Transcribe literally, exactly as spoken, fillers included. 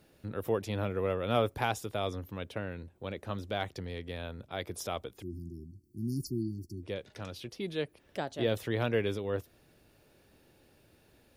or fourteen hundred or whatever, and I've passed a thousand for my turn. When it comes back to me again, I could stop at three hundred. And that's where you have to get kind of strategic. Gotcha. You have three hundred. Is it worth